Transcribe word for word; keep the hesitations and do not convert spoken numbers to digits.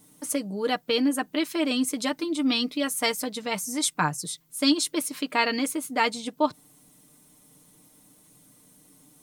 assegura apenas a preferência de atendimento e acesso a diversos espaços, sem especificar a necessidade de portão.